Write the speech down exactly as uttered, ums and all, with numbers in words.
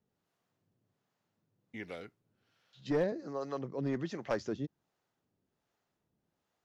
You know. Yeah, on, on, on the original PlayStation.